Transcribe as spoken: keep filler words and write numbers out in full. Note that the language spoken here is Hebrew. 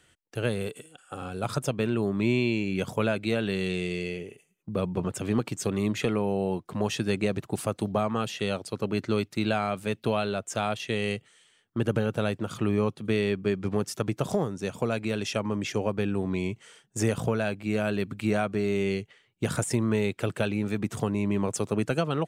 תראה, הלחץ הבינלאומי יכול להגיע ל... במצבים הקיצוניים שלו, כמו שזה הגיע בתקופת אובמה, שארצות הברית לא הטילה וטו על הצעה שמדברת על ההתנחלויות במועצת הביטחון. זה יכול להגיע לשם במישור הבינלאומי, זה יכול להגיע לפגיעה ביחסים כלכליים וביטחוניים עם ארצות הברית. אגב, אני לא